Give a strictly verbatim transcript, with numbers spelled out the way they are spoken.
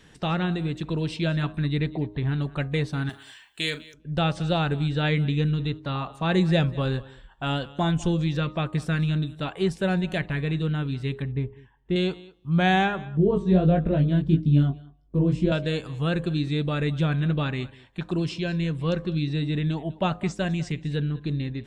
सतारां दे विच क्रोशिया ने अपने जिहड़े कोटे हैं वो कड्ढे सन कि दस हज़ार वीज़ा इंडियन नूं दिता फॉर एग्जाम्पल पाँच सौ वीज़ा पाकिस्तानियों ने दिता। इस तरह की कैटागरी तो उन्हें वीज़े कड्ढे। तो मैं बहुत ज़्यादा ट्राइयां कीतियां क्रोशिया के वर्क वीज़े बारे जानने बारे कि क्रोशिया ने वर्क वीज़े जिहड़े ने वो पाकिस्तानी सिटीजन नूं किन्ने दिते।